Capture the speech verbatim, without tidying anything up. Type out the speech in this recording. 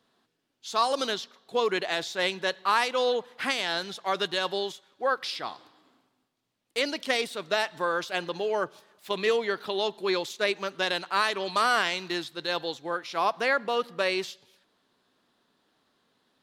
Solomon is quoted as saying that idle hands are the devil's workshop. In the case of that verse and the more familiar colloquial statement that an idle mind is the devil's workshop, they are both based